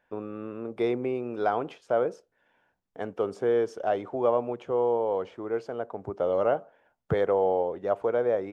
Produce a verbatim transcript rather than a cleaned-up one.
un gaming lounge, ¿sabes? Entonces ahí jugaba mucho shooters en la computadora, pero ya fuera de ahí